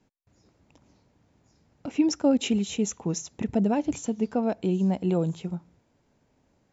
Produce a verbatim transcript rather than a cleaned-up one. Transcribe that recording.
уфимское училище искусств преподаватель садыкова ирина леонтьева